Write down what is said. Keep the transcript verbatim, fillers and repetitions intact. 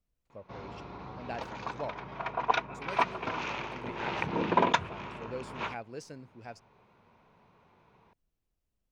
corporation on that front as well. So let's move on to the actual fund. For those who have listened, who have